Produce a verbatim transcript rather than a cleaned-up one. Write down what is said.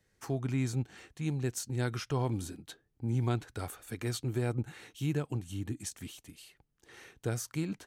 vorgelesen, die im letzten Jahr gestorben sind. Niemand darf vergessen werden, jeder und jede ist wichtig. Das gilt